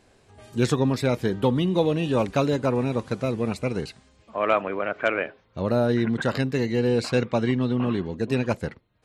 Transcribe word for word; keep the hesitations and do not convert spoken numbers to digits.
¿Y eso cómo se hace? Domingo Bonillo, alcalde de Carboneros, ¿qué tal? Buenas tardes. Hola, muy buenas tardes. Ahora hay mucha gente que quiere ser padrino de un olivo. ¿Qué tiene que hacer?